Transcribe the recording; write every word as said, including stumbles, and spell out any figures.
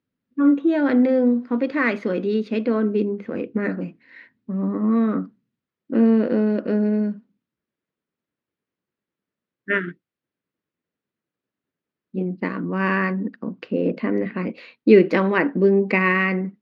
ท่องเที่ยวอันหนึ่ง เขาไปถ่ายสวยดี ใช้โดรนบินสวยมากเลย อ๋อ เออ ๆ ๆ ค่ะ บิน สาม วัน โอเค ถ้ำนาคา อยู่จังหวัดบึงกาฬ